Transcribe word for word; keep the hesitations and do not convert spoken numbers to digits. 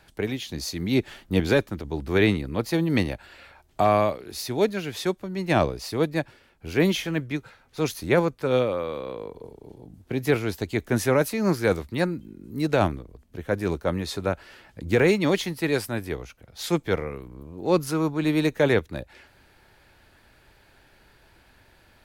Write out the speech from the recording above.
приличной семьи, не обязательно это был дворянин, но тем не менее. А сегодня же все поменялось. Сегодня женщины бьют... Слушайте, я вот э, придерживаюсь таких консервативных взглядов. Мне недавно вот, приходила ко мне сюда героиня, очень интересная девушка. Супер, отзывы были великолепные.